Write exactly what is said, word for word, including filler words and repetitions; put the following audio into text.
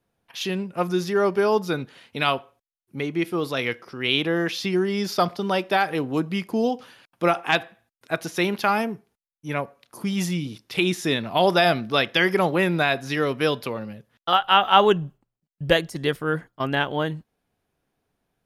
passion of the Zero builds. And, you know, maybe if it was like a creator series, something like that, it would be cool. But at at the same time, you know, Queasy, Tayson, all them, like, they're gonna win that Zero build tournament. I I would beg to differ on that one.